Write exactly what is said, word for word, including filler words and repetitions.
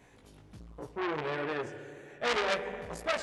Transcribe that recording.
There it is. Anyway, a special